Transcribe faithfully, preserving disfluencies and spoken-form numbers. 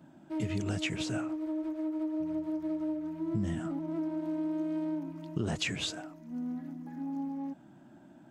if you let yourself. Now, let yourself.